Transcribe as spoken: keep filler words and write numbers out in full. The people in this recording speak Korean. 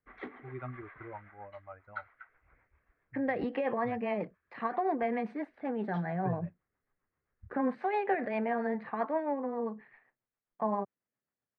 소기 당기고 들어간 거란 말이죠. 근데 이게 만약에 자동 매매 시스템이잖아요. 네네. 그럼 수익을 내면은 자동으로 어